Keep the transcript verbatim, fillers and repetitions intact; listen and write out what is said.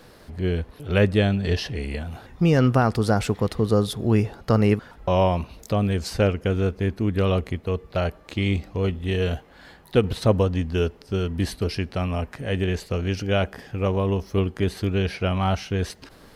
legyen és éljen. Milyen változásokat hoz az új tanév? A tanév szerkezetét úgy alakították ki, hogy több szabadidőt biztosítanak egyrészt a vizsgákra való fölkészülésre, másrészt